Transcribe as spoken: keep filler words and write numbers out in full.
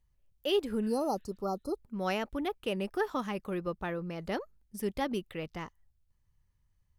এই ধুনীয়া ৰাতিপুৱাটোত মই আপোনাক কেনেকৈ সহায় কৰিব পাৰোঁ মেডাম? জোতা বিক্ৰেতা